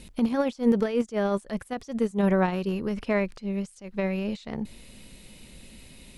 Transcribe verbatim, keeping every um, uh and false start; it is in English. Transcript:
In Hillerton, the Blaisdells accepted this notoriety with characteristic variation.